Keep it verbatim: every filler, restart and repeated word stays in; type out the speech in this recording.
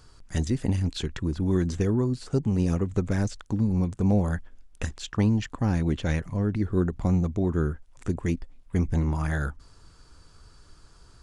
As if in answer to his words, there rose suddenly out of the vast gloom of the moor that strange cry which I had already heard upon the border of the great Rimpin Mire.